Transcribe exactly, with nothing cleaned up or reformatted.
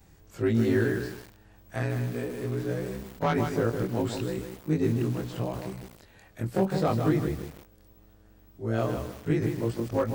three years, and uh, it was a body therapy mostly. We didn't do much talking, and focus on breathing. Well, breathing is most important.